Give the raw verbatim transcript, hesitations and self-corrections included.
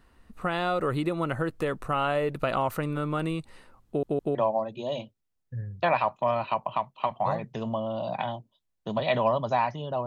proud, or he didn't want to hurt their pride by offering them money, or, or, or Đồ này kia ấy. Ừ. Chắc là học ờ, học học học hỏi từ mà à, từ mấy idol đó mà ra chứ đâu